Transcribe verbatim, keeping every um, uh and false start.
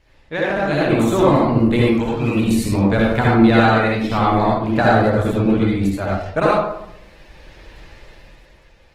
In realtà due anni non sono un tempo lunghissimo per cambiare, diciamo, l'Italia da questo punto di vista, però